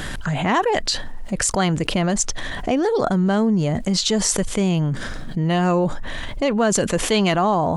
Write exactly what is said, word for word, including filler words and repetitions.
"I have it!" exclaimed the chemist. "A little ammonia is just the thing." No, it wasn't the thing at all.